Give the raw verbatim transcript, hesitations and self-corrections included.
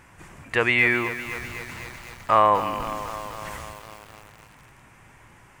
W um